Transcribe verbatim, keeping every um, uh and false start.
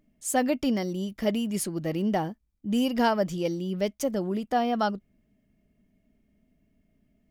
ಸಗಟಿನಲ್ಲಿ ಖರೀದಿಸುವುದರಿಂದ ದೀರ್ಘಾವಧಿಯಲ್ಲಿ ವೆಚ್ಚದ ಉಳಿತಾಯವಾಗು